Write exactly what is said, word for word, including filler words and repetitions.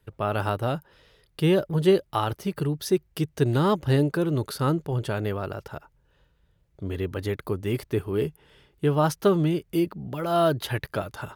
पा रहा था कि यह मुझे आर्थिक रूप से कितना भयंकर नुकसान पहुँचाने वाला था। मेरे बजट को देखते हुए यह वास्तव में एक बड़ा झटका था।